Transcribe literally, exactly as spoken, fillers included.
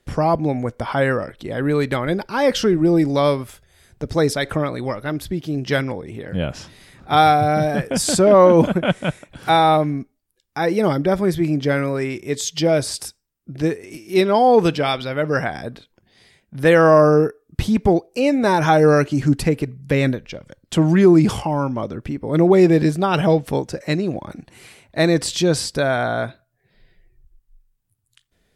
problem with the hierarchy. I really don't. And I actually really love the place I currently work. I'm speaking generally here. Yes. Uh, so, um, I, you know, I'm definitely speaking generally. It's just the, in all the jobs I've ever had, there are people in that hierarchy who take advantage of it to really harm other people in a way that is not helpful to anyone. And it's just, uh,